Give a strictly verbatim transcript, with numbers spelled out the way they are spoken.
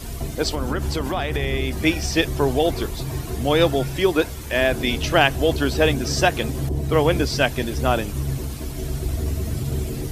This one ripped to right, a base hit for Wolters. Moya will field it at the track. Wolters heading to second. Throw into second is not in